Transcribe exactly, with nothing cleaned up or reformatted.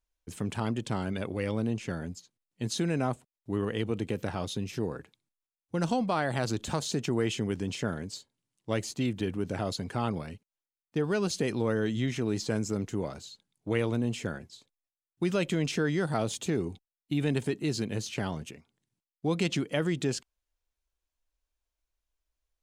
from time to time at Whalen Insurance, and soon enough, we were able to get the house insured. When a home buyer has a tough situation with insurance, like Steve did with the house in Conway, their real estate lawyer usually sends them to us, Whalen Insurance. We'd like to insure your house too, even if it isn't as challenging. We'll get you every discount